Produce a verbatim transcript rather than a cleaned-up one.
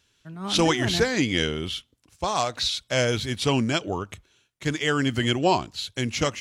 So what you're it. saying is Fox, as its own network, can air anything it wants. And Chuck